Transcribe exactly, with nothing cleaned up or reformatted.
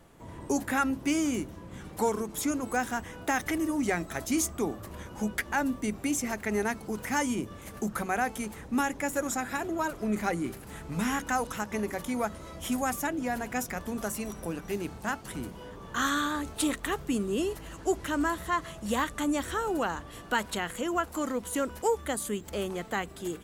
Ukampi, corrupción ukaja taqiniru yanqachistu. Hukampi pisi hakañanak uthayi. Ukamaraki markasaru sahanwal unhayi. Maqa uqhaqinakakiwa hiwasan yanakas katunta sin qulqini papqi. Ah, chiqapini ukamaja yaqañajawa. Pachajewa corrupción uka suiteñataki.